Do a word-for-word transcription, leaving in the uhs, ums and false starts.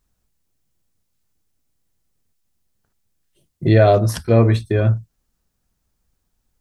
Ja, das glaube ich dir.